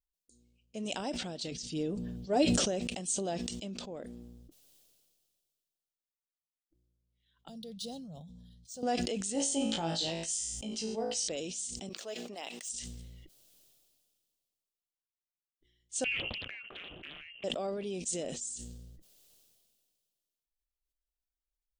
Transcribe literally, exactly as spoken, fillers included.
In the iProject view, right-click and select Import. Under General, select Existing Projects into Workspace and click Next. Select that already exists.